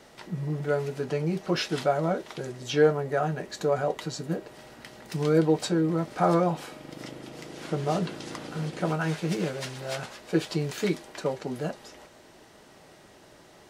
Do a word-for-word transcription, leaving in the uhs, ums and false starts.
Moved around with the dinghy, pushed the bow out. The, the German guy next door helped us a bit. We were able to uh, power off the mud and come and anchor here in uh, fifteen feet total depth.